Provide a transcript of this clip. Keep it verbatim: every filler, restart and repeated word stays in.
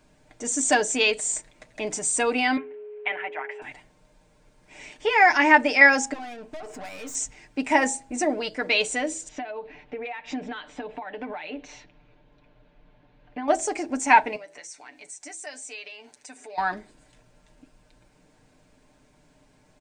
dissociates into sodium and hydroxide. Here I have the arrows going both ways because these are weaker bases, so the reaction's not so far to the right. Now let's look at what's happening with this one. It's dissociating to form